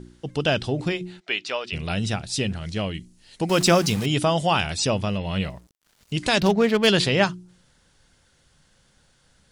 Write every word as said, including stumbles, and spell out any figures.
不戴头盔被交警拦下现场教育。不过交警的一番话呀，笑翻了网友。你戴头盔是为了谁呀？